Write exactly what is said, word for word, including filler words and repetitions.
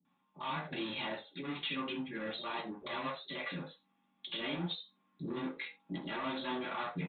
Ogby has three children who reside in Dallas, Texas: James, Luke, and Alexandra Ogby.